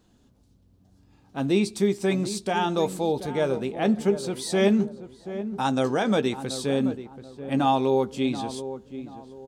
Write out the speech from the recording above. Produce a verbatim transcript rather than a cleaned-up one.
And these two things these stand two or fall stand together, or the fall entrance together, of sin, sin and the remedy for sin in our Lord Jesus.